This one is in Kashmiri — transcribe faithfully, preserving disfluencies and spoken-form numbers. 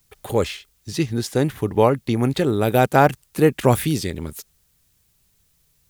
خوش ز ہنٛدوستٲنۍ فٹ بال ٹیمن چھےٚ لگاتار ترٛےٚ ٹرافی زینِمژٕ۔